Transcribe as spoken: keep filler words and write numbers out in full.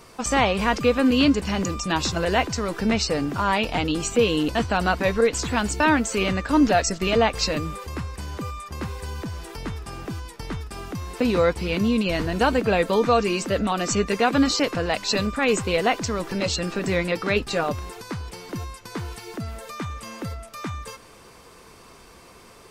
O S A had given the Independent National Electoral Commission, I N E C, a thumb up over its transparency in the conduct of the election. The European Union and other global bodies that monitored the governorship election praised the Electoral Commission for doing a great job.